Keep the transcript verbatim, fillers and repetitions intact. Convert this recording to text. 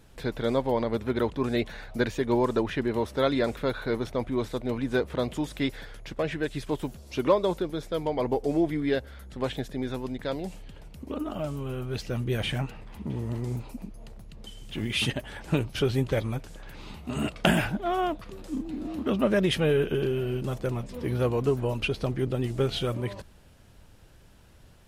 Trenował, a nawet wygrał turniej Dersiego Warda u siebie w Australii. Jan Kwech wystąpił ostatnio w lidze francuskiej. Czy pan się w jakiś sposób przyglądał tym występom albo omówił je co właśnie z tymi zawodnikami? Oglądałem występ Jasia. Oczywiście przez internet. A rozmawialiśmy na temat tych zawodów, bo on przystąpił do nich bez żadnych